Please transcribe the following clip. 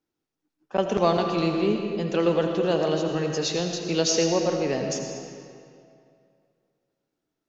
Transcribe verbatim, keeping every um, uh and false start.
Cal trobar un equilibri entre l'obertura de les organitzacions i la seua pervivència.